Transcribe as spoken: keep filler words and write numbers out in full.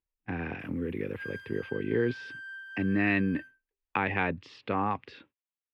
Uh, and we were together for like three or four years. And then I had stopped